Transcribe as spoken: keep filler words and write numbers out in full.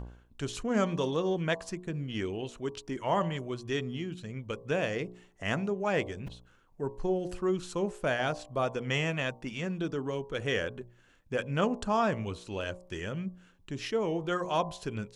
to swim the little Mexican mules which the army was then using, but they, and the wagons, were pulled through so fast by the men at the end of the rope ahead that no time was left them to show their obstinacy.